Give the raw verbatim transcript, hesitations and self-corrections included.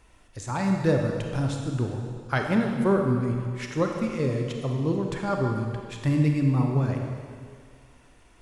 As I endeavored to pass the door, I inadvertently struck the edge of a little tabernacle standing in my way.